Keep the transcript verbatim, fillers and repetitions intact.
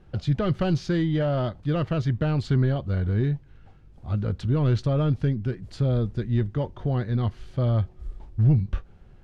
You don't fancy uh, you don't fancy bouncing me up there, do you? I, uh, to be honest, I don't think that uh, that you've got quite enough uh, whoomp